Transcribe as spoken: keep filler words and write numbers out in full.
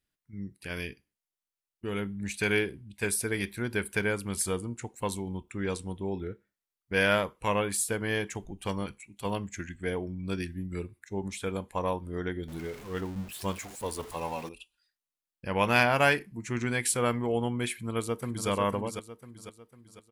Yani böyle bir müşteri bir testere getiriyor, deftere yazması lazım. Çok fazla unuttuğu yazmadığı oluyor. Veya para istemeye çok utana, utanan bir çocuk veya umurunda değil, bilmiyorum. Çoğu müşteriden para almıyor, öyle gönderiyor. Öyle unutulan çok fazla para vardır. Ya bana her ay bu çocuğun ekstradan bir on on beş bin lira zaten bir zararı var. Zaten bir zaten bir